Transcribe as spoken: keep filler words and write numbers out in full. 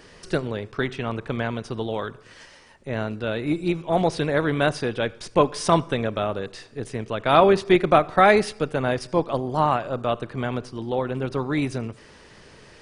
Constantly preaching on the commandments of the Lord. And uh, e almost in every message, I spoke something about it, it seems like. I always speak about Christ, but then I spoke a lot about the commandments of the Lord, and there's a reason.